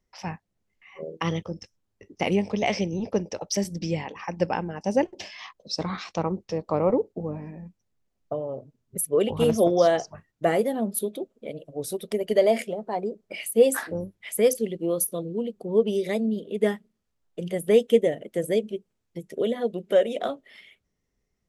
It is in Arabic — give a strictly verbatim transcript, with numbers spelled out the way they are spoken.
فانا كنت تقريبا كل اغانيه كنت obsessed بيها لحد بقى ما اعتزل. بصراحه احترمت قراره و... اه بس بقول لك ايه، وخلاص ما كنتش هو بسمع. بعيدا عن صوته، يعني هو صوته كده كده لا خلاف عليه، احساسه مم. احساسه اللي بيوصله لك وهو بيغني، ايه ده؟ انت ازاي كده؟ انت ازاي بت... بتقولها بالطريقه